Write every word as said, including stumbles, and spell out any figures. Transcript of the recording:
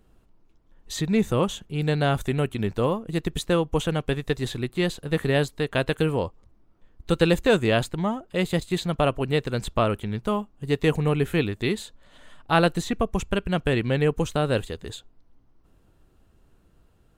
Συνήθως είναι ένα φθηνό κινητό, γιατί πιστεύω πως ένα παιδί τέτοιας ηλικίας δεν χρειάζεται κάτι ακριβό. Το τελευταίο διάστημα έχει αρχίσει να παραπονιέται να της πάρω κινητό, γιατί έχουν όλοι οι φίλοι της, αλλά της είπα πως πρέπει να περιμένει όπως τα αδέρφια της.